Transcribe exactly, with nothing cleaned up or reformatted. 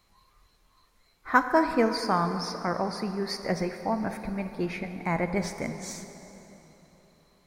Hakka hill songs are also used as a form of communication at a distance.